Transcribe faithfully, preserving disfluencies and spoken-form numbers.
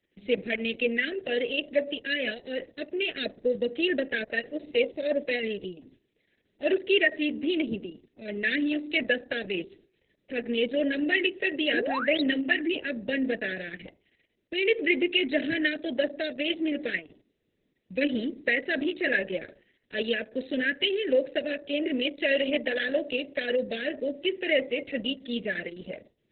से भरने के नाम पर एक व्यक्ति आया और अपने आप को वकील बताकर उससे सौ रुपए ले लिए और उसकी रसीद भी नहीं दी और ना ही उसके दस्तावेज। ठग ने जो नंबर लिखकर दिया था वह नंबर भी अब बंद बता रहा है। पीड़ित वृद्ध के जहां ना तो दस्तावेज मिल पाए वहीं पैसा भी चला गया। आइए आपको सुनाते हैं लोकसभा केंद्र में चल रहे दलालों के कारोबार को किस तरह से ठगी की जा रही है।